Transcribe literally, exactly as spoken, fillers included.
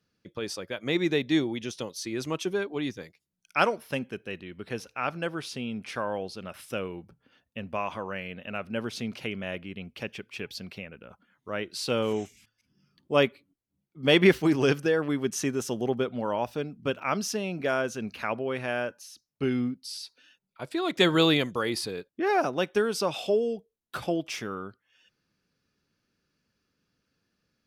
place like that. Maybe they do. We just don't see as much of it. What do you think? I don't think that they do, because I've never seen Charles in a thobe in Bahrain, and I've never seen K-Mag eating ketchup chips in Canada, right? So, like, maybe if we lived there, we would see this a little bit more often, but I'm seeing guys in cowboy hats, boots. I feel like they really embrace it. Yeah, like there's a whole culture